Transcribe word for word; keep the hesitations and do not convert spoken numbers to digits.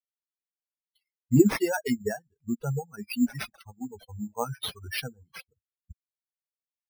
Mircea Eliade notamment a utilisé ses travaux dans son ouvrage sur le chamanisme.